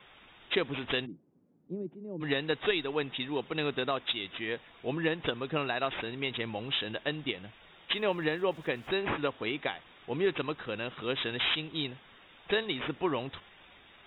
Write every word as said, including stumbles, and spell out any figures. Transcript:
却不是真理。因为今天我们人的罪的问题，如果不能够得到解决，我们人怎么可能来到神面前蒙神的恩典呢？今天我们人若不肯真实的悔改，我们又怎么可能合神的心意呢？真理是不容